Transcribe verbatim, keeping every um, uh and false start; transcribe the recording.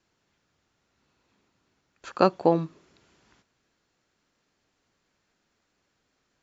в каком